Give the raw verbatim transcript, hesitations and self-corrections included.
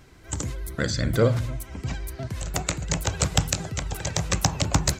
Press enter.